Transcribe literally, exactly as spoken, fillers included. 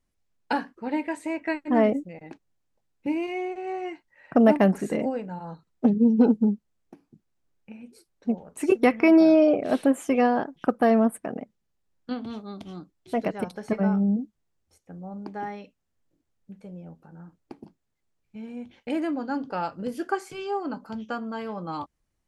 あ、これが正解なんはい。ですね。へえ、こんななんかす感じで。ごいな。えー、ちょっと次私もなんか、逆に私が答えますかね。うんうんうんうん。ちょっとじゃあなんか適当私が、に。ちょっと問題見てみようかな。えー、えーでもなんか難しいような簡単なような